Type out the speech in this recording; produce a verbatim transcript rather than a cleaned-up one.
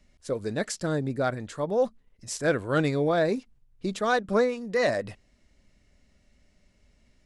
So the next time he got in trouble, instead of running away, he tried playing dead.